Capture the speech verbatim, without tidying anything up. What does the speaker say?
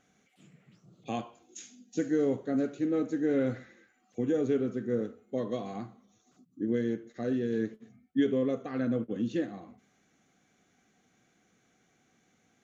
好，这个我刚才听到这个侯教授的这个报告啊，因为他也阅读了大量的文献啊。